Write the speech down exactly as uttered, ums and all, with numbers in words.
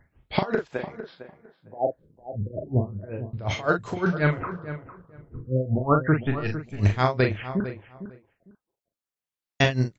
part of things. The hardcore Democrats are more interested in how they how they how they and